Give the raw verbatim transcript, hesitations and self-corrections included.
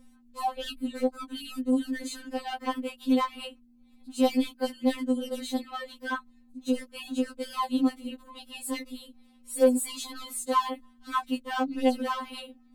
त्यावेळी लोकप्रिय दूरदर्शन कलाकार देखील आहे, ज्याने कन्नड दूरदर्शन मालिका जेवते जेवते आदीमधील भूमिकेसाठी सेन्सेशनल स्टार हा किताब मिळवला आहे.